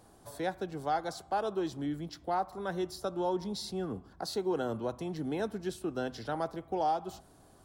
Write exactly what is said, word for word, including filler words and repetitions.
Oferta de vagas para dois mil e vinte e quatro na rede estadual de ensino, assegurando o atendimento de estudantes já matriculados